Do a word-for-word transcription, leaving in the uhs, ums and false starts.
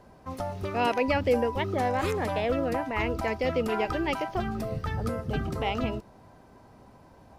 Rồi bạn Dâu tìm được quá trời bánh và kẹo luôn rồi các bạn. Trò chơi tìm đồ vật đến đây kết thúc. Tạm biệt các bạn. Hẹn